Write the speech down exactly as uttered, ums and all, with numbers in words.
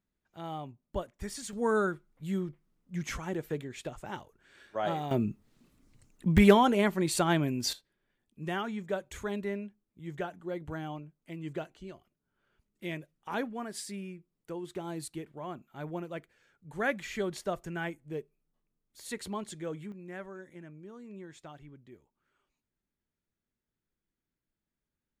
Um, but this is where you you try to figure stuff out. Right. Um, beyond Anthony Simons, now you've got Trendon, you've got Greg Brown, and you've got Keon. And I want to see those guys get run. I want to, like, Greg showed stuff tonight that six months ago you never in a million years thought he would do.